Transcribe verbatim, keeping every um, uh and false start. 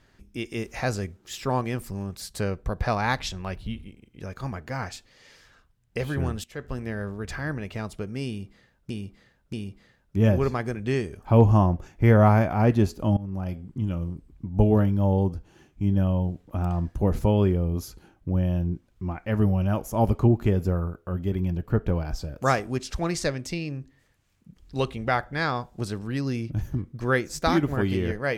it, it has a strong influence to propel action. Like you, you're like, oh my gosh, everyone's sure. tripling their retirement accounts, but me, me, me. Yes. What am I going to do? Ho hum. Here, I, I just own like, you know, boring old, you know, um, portfolios when my everyone else, all the cool kids are, are getting into crypto assets. Right. Which twenty seventeen, looking back now, was a really great stock market year. year. Right.